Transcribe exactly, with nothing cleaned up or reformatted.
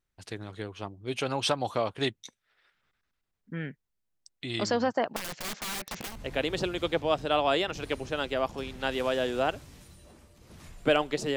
las tecnologías que usamos. De hecho, no usamos JavaScript. Mm. Y... O sea, usaste... Bueno, el Karim es el único que puede hacer algo ahí, a no ser que pusieran aquí abajo y nadie vaya a ayudar. Pero aunque se